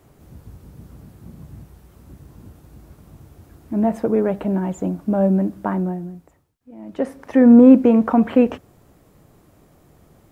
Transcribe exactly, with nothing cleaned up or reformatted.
And that's what we're recognizing, moment by moment. Yeah, just through me being completely